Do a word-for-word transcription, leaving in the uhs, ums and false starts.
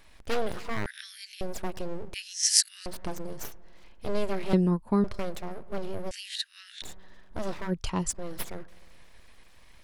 During the fall, aliens working Diggy's squirrel's business, and neither him nor Corn Planter, when he relieved Squirrels, was a hard taskmaster.